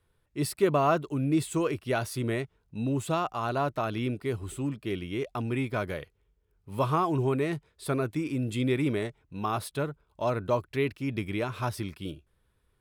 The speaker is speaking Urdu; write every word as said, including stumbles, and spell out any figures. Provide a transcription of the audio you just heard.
اس کے بعد انیس سو اکیاسی میں موسیٰ اعلیٰ تعلیم کے حصول کے لیے امریکا گئے وہاں انہوں نے صنعتی انجینئری میں ماسٹر اور ڈاکٹریٹ کی ڈگریاں حاصل کیں.